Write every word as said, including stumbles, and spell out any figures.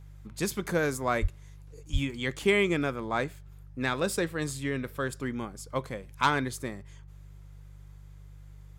just because like you you're carrying another life. Now, let's say for instance you're in the first three months. Okay, I understand.